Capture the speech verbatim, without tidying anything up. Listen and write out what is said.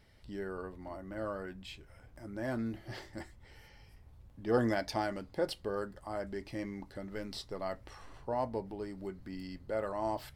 year of my marriage. And then during that time at Pittsburgh, I became convinced that I probably would be better off